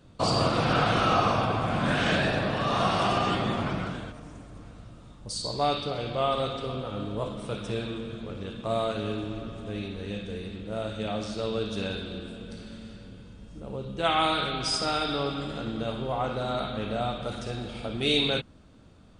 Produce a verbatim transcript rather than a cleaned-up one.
الصلاة عبارة عن وقفة ولقاء بين يدي الله عز وجل. لو ادعى إنسان أنه على علاقة حميمة